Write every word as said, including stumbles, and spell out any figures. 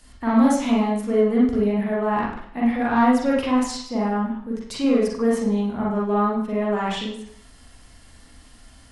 Alma's hands lay limply in her lap, and her eyes were cast down, with tears glistening on the long fair lashes.